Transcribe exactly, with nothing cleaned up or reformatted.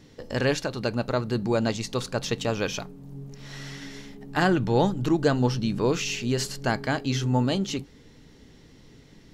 Reszta to tak naprawdę była nazistowska Trzecia Rzesza. Albo druga możliwość jest taka, iż w momencie,